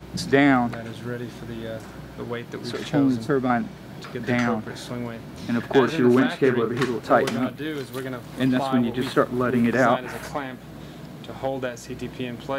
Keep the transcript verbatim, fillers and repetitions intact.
It's down. That is ready for the uh, the weight that we've so chosen. The turbine to get the down. appropriate swing weight. And of course, your winch cable over here will tighten up. And that's when you just start letting it out to hold that C T P in place.